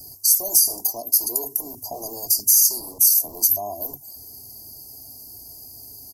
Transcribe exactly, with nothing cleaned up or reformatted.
Swenson collected open-pollinated seeds from his vine.